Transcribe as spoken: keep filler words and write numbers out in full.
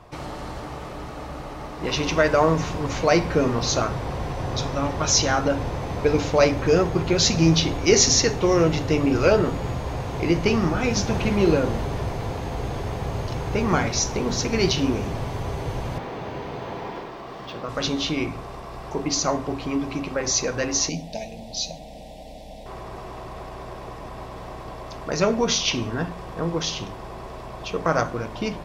E a gente vai dar um, um flycam, moçada. Nós vamos dar uma passeada pelo flycam, porque é o seguinte, esse setor onde tem Milano, ele tem mais do que Milano. Tem mais, tem um segredinho aí. Já dá pra gente cobiçar um pouquinho do que, que vai ser a D L C Itália, moçada. Mas é um gostinho, né? É um gostinho. Deixa eu parar por aqui.